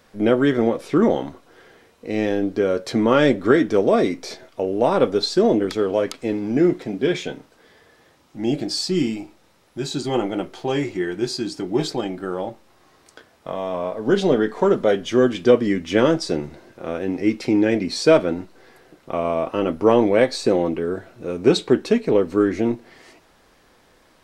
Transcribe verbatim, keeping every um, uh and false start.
never even went through them. And uh, to my great delight, a lot of the cylinders are like in new condition. I mean, you can see this is the one I'm going to play here. This is the Whistling Girl, uh, originally recorded by George W. Johnson uh, in eighteen ninety-seven uh, on a brown wax cylinder. Uh, this particular version